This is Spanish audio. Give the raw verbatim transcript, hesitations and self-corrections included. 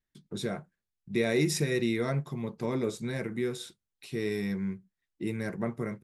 O sea, de ahí se derivan como todos los nervios que mm, inervan, por ejemplo,